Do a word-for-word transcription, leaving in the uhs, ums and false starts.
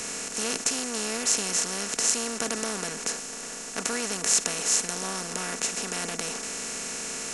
The eighteen years he has lived seem but a moment, a breathing space in the long march of humanity.